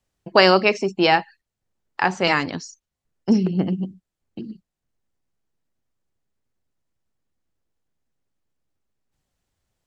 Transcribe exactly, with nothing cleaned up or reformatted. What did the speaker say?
juego que existía hace años.